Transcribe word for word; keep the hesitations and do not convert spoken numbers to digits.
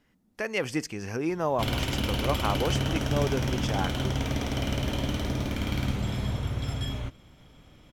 Ten je vždycky s hlínou a musí si to trocha vošpliknúť do hličáku.